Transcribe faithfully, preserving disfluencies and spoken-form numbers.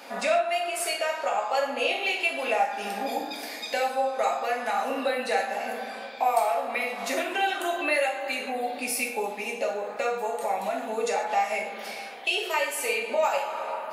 जब मैं किसी का प्रॉपर नेम लेके बुलाती हूँ तब वो प्रॉपर नाउन बन जाता है, और मैं जनरल ग्रुप में रखती हूँ किसी को भी तब वो तब वो कॉमन हो जाता है। इफ आई से बॉय